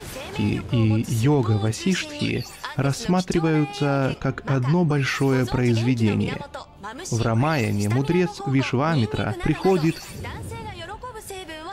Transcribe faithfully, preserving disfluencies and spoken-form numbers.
и Йога Васиштхи рассматриваются как одно большое произведение. В Рамаяне мудрец Вишвамитра приходит